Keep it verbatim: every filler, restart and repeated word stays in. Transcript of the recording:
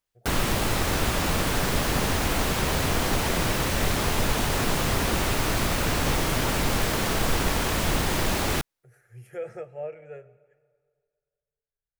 Ya harbiden.